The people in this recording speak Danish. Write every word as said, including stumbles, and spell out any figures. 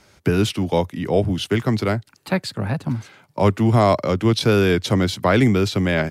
Badestue-rock i Aarhus. Velkommen til dig. Tak skal du have, Thomas. Og du har, og du har taget Thomas Weiling med, som er